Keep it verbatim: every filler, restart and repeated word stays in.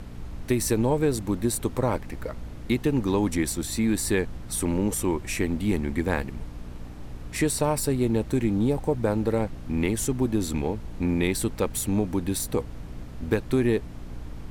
Tai senovės budistų praktika, itin glaudžiai susijusi su mūsų šiandieniu gyvenimu. Ši sąsaja neturi nieko bendra nei su budizmu, nei su tapsmu budistu, bet turi